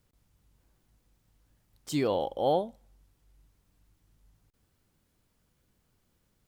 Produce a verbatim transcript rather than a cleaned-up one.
九